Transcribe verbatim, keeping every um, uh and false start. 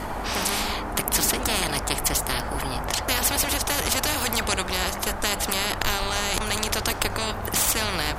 Tak co se děje na těch cestách uvnitř? Já si myslím, že, v té, že to je hodně podobně v té tmě, ale není to tak jako silné.